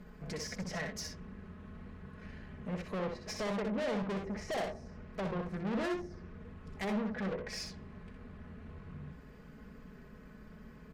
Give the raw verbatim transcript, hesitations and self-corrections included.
discontent. And of course, Stargate won great success by both the readers and the critics.